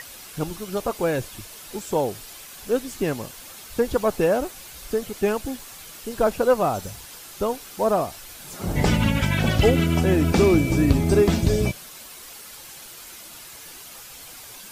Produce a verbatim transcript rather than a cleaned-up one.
É a música do Jota Quest. O Sol. Mesmo esquema. Sente a batera, sente o tempo, encaixa a levada. Então, bora lá. Um, dois e três e...